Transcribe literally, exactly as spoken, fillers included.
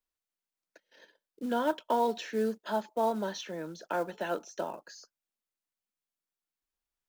Not all true puffball mushrooms are without stalks.